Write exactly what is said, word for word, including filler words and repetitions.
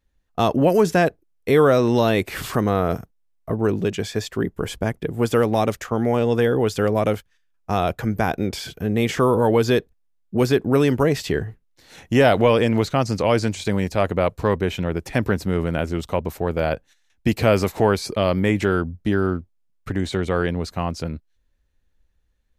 Uh, what was that era like from a, a religious history perspective? Was there a lot of turmoil there? Was there a lot of uh, combatant nature, or was it was it really embraced here? Yeah, well, in Wisconsin, it's always interesting when you talk about prohibition, or the temperance movement, as it was called before that, because, of course, uh, major beer producers are in Wisconsin.